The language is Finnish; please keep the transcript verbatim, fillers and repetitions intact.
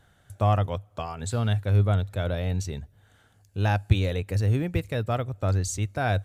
tarkoittaa, niin se on ehkä hyvä nyt käydä ensin läpi. Eli se hyvin pitkälti tarkoittaa siis sitä, että